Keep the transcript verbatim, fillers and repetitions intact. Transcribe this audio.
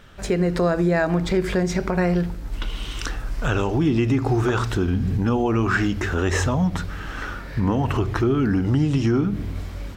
¿Tiene todavía mucha influencia para él? Alors oui, les découvertes neurologiques récentes montrent que le milieu